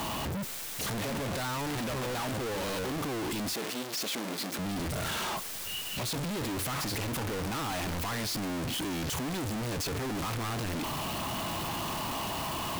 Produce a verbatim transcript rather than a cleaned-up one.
Han double down, han double down på at undgå en terapistation med sin familie. Og så bliver det jo faktisk, at han får gjort nar af. Han var faktisk sådan, øh, trullet den her terapeuten ret meget, da han